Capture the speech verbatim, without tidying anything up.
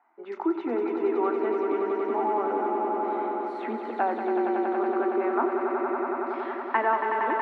Du coup, tu as eu des grossesses uniquement euh, suite à des protocoles P M A? Alors,